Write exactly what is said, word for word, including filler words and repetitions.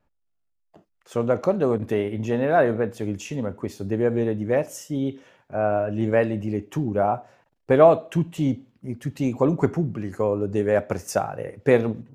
Sono d'accordo con te. In generale io penso che il cinema è questo, deve avere diversi eh, livelli di lettura, però tutti, tutti- qualunque pubblico lo deve apprezzare per